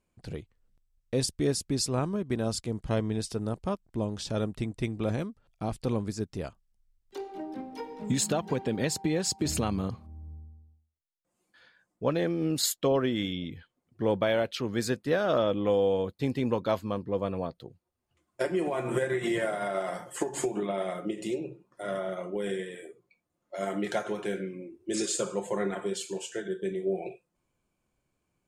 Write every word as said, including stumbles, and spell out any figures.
three. S P S Peace Lamai binaskim Prime Minister Napat blong sharam ting ting blahem after long visit ya. You stop with them S P S Peace Lama. One em story blo bilateral visit ya lo ting ting blo government blo Vanuatu. I mean one very uh, fruitful uh, meeting uh, where uh, me got with the Minister blo Foreign Affairs blo Australia Benny Wong.